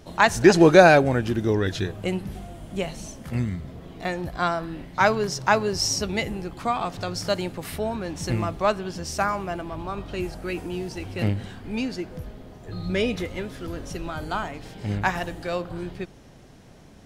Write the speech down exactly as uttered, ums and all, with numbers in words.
I, this what God wanted you to go right here. And yes. Mm. And um, I was I was submitting the craft. I was studying performance, and mm. my brother was a sound man, and my mom plays great music, and mm. music, major influence in my life. Mm. I had a girl group.